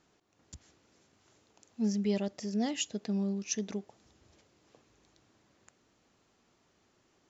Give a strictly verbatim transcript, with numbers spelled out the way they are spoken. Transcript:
сбер а ты знаешь что ты мой лучший друг